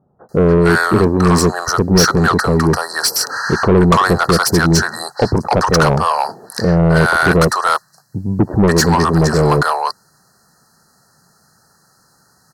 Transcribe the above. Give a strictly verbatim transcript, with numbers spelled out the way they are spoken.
Rozumiem, że przedmiotem tutaj jest kolejna kwestia, czyli oprócz K P O, które być może będzie wymagało